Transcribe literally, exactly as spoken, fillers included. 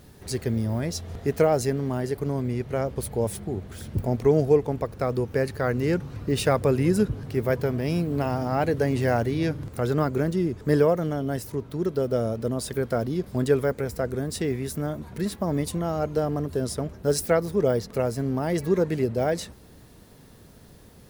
e caminhões e trazendo mais economia para os cofres públicos. Comprou um rolo compactador pé de carneiro e chapa lisa, que vai também na área da engenharia, fazendo uma grande melhora na, na estrutura da, da, da nossa secretaria, onde ele vai prestar grande serviço, na, principalmente na área da manutenção das estradas rurais, trazendo mais durabilidade.